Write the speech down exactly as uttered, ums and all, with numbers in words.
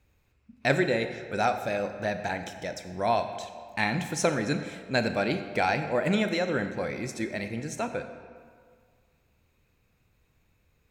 Every day, without fail, their bank gets robbed. And for some reason, neither Buddy, Guy, or any of the other employees do anything to stop it.